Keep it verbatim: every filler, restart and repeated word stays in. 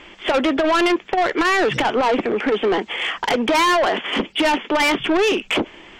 So did the one in Fort Myers, got life imprisonment. Uh, Dallas, just last week,